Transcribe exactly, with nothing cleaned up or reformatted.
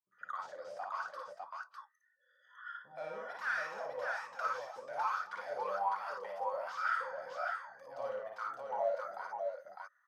Mitä tapahtuu? tapahtuu? Mitä ei tapahtuu? Kuule, kuule, kuule. Toimitaan, toimitaan.